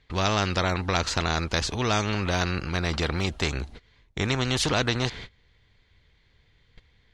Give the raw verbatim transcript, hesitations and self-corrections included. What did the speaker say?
dua lantaran pelaksanaan tes ulang dan manajer meeting. Ini menyusul adanya